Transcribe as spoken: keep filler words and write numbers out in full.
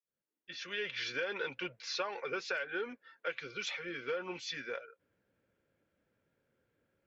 Iswi agejdan n tuddsa d aseɛlem akked d useḥbiber n umsider.